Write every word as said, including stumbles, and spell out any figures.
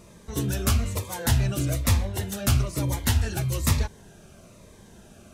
Melones, ojalá que no se acaben nuestros aguacates, la cosecha.